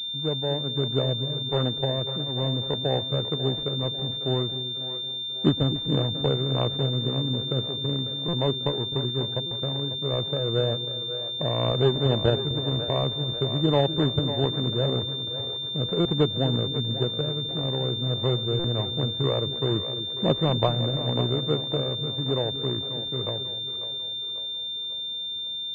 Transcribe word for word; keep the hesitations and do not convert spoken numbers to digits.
Good, ball, good job burning clock, you know, running the football effectively, setting up some scores. Defense, you know, played an outstanding game, and the special teams, for the most part, were pretty good. Couple penalties, but outside of that, uh, they, they impacted the game positive. So if you get all three things working together, it's, it's a good formula. If you get that, it's not always an effort to, you know, win two out of three. I'm not sure I'm buying that one either, but uh, if you get all three, it should help.